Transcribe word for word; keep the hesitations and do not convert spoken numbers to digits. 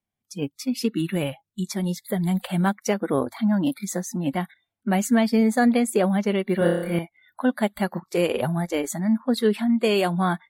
제칠십일 회 이천이십삼 년 개막작으로 상영이 됐었습니다. 말씀하신 선댄스 영화제를 비롯해 콜카타 국제영화제에서는 호주 현대영화